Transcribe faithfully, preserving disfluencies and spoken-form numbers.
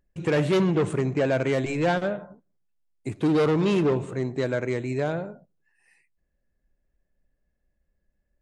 distrayendo frente a la realidad, estoy dormido frente a la realidad,